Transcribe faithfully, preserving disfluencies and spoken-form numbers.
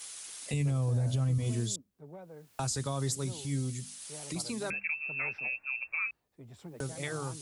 And you know that Johnny Majors classic, obviously huge. These teams have commercial. So you just swing the error.